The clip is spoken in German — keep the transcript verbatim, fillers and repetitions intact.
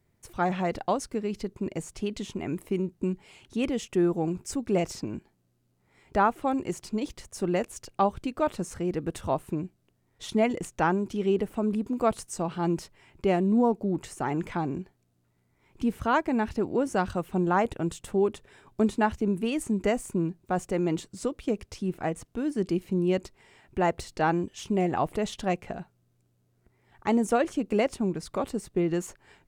Freiheit ausgerichteten ästhetischen Empfinden jede Störung zu glätten. Davon ist nicht zuletzt auch die Gottesrede betroffen. Schnell ist dann die Rede vom lieben Gott zur Hand, der nur gut sein kann. Die Frage nach der Ursache von Leid und Tod und nach dem Wesen dessen, was der Mensch subjektiv als böse definiert, bleibt dann schnell auf der Strecke. Eine solche Glättung des Gottesbildes